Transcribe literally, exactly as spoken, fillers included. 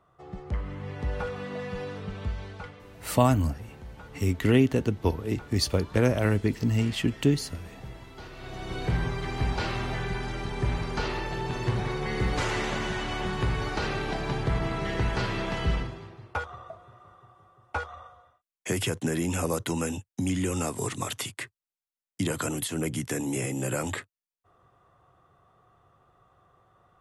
Finally, he agreed that the boy, who spoke better Arabic than he, should do so. Հեքիաթներին հավատում են միլիոնավոր մարդիկ։ Իրականությունը գիտեն միայն նրանք,